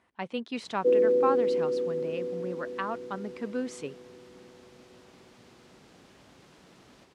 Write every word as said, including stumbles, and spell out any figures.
I think you stopped at her father's house one day when we were out on the Kabousie.